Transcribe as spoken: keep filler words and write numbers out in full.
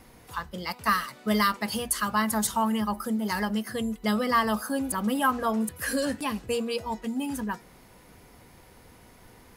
ความเป็นแลกการ์ดเวลาประเทศชาวบ้านชาวช่องเนี่ยเขาขึ้นไปแล้วเราไม่ขึ้นแล้วเวลาเราขึ้นเราไม่ยอมลงคืออย่างทีมรีโอเปนนิ่งสำหรับ